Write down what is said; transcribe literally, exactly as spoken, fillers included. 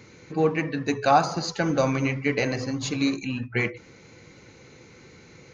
reported that the caste system dominated an essentially illiterate